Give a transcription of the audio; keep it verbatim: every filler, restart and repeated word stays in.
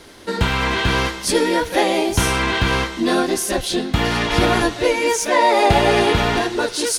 To your face, no deception. You're the biggest fake. That much is